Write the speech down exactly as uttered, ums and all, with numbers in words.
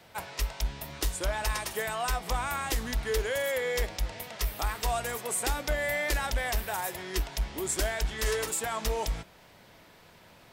Será que ela vai me querer? Agora eu vou saber a verdade. O Zé Dinheiro, se amor